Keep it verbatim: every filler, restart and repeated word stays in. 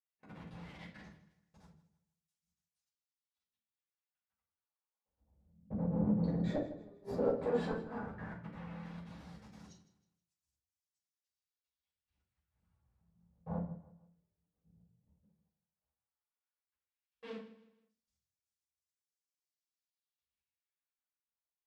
色就是